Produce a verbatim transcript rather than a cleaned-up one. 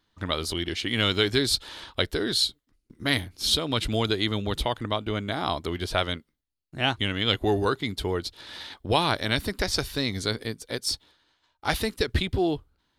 about this leadership. You know, there, there's like, there's, man, so much more that even we're talking about doing now that we just haven't, yeah. you know what I mean? Like we're working towards why. And I think that's the thing is that it's, it's, I think that people,